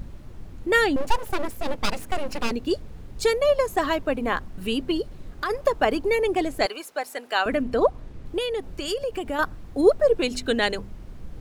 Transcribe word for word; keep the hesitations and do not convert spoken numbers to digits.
నా ఇంజిన్ సమస్యను పరిష్కరించడానికి చెన్నైలో సహాయపడిన వీపీ అంత పరిజ్ఞానం గల సర్వీస్ పర్సన్ కావడంతో నేను తేలికగా ఊపిరి పీల్చుకున్నాను.